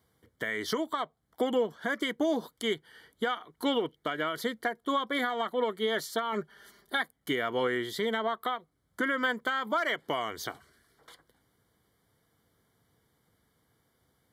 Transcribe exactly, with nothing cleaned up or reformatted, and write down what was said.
ettei sukat kutu heti puhki ja kuluttaja sitten tuo pihalla kulkiessaan äkkiä voi siinä vaikka kylmentää varepaansa.